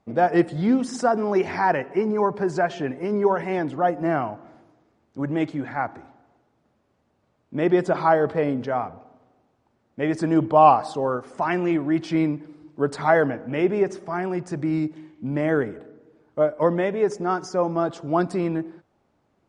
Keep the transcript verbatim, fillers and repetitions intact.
that if you suddenly had it in your possession, in your hands right now, it would make you happy. Maybe it's a higher paying job. Maybe it's a new boss or finally reaching retirement. Maybe it's finally to be married. Or maybe it's not so much wanting